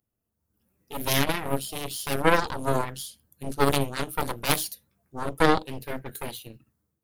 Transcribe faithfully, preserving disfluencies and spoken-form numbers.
Ivana received several awards, including one for the Best Vocal Interpretation.